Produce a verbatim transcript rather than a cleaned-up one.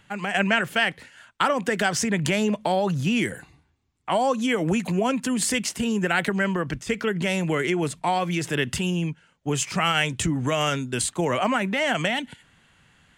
And matter of fact, I don't think I've seen a game all year. All year, week one through sixteen, that I can remember a particular game where it was obvious that a team was trying to run the score. I'm like, damn, man.